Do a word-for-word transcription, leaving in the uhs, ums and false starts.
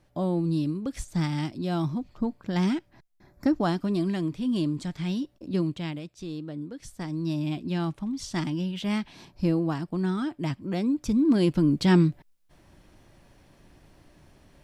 ô nhiễm bức xạ do hút thuốc lá. Kết quả của những lần thí nghiệm cho thấy dùng trà để trị bệnh bức xạ nhẹ do phóng xạ gây ra, hiệu quả của nó đạt đến chín mươi phần trăm.